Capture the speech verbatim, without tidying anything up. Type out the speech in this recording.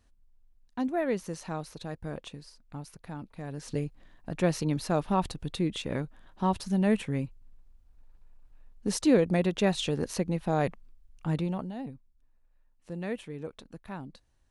"And where is this house that I purchase?" asked the Count carelessly, addressing himself half to Petruchio, half to the notary. The steward made a gesture that signified, "I do not know." The notary looked at the Count.